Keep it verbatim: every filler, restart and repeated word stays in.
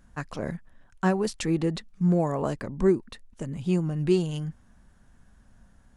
Ackler, I was treated more like a brute than a human being.